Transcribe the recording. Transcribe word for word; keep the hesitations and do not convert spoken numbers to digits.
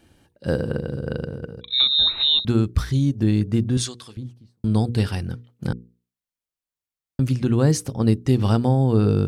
euh, de prix des, des deux autres villes qui sont Nantes et Rennes. La ville de l'Ouest, on était vraiment... Euh,